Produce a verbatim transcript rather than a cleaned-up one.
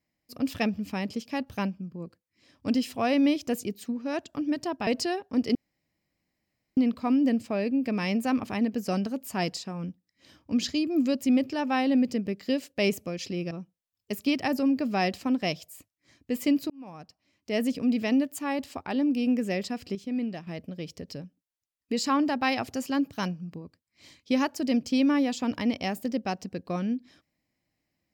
und Fremdenfeindlichkeit Brandenburg. Und ich freue mich, dass ihr zuhört und mit dabei seid und in den kommenden Folgen gemeinsam auf eine besondere Zeit schauen. Umschrieben wird sie mittlerweile mit dem Begriff Baseballschläger. Es geht also um Gewalt von rechts, bis hin zu Mord, der sich um die Wendezeit vor allem gegen gesellschaftliche Minderheiten richtete. Wir schauen dabei auf das Land Brandenburg. Hier hat zu dem Thema ja schon eine erste Debatte begonnen